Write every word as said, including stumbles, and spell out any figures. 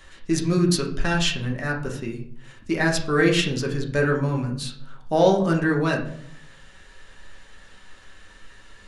his moods of passion and apathy, the aspirations of his better moments, all underwent